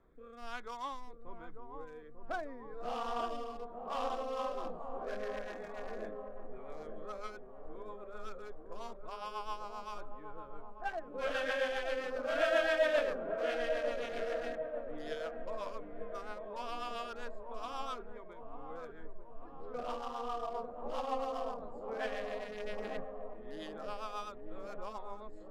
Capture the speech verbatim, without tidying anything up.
Fragante me voué, hey, de retour de campagne. Oui, oui, oui, hier comme un roi d'Espagne me voué. La France, il a de danse